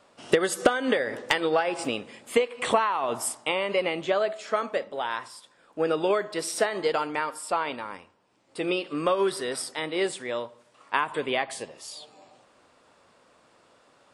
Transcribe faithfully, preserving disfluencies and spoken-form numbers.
There was thunder and lightning, thick clouds, and an angelic trumpet blast when the Lord descended on Mount Sinai to meet Moses and Israel after the Exodus.